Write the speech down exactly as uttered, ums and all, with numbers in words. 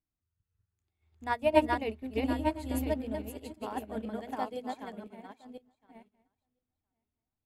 नादिया ने लड़कियों के लिए दिनों में इतवार और मंगल का दिन शामिल है।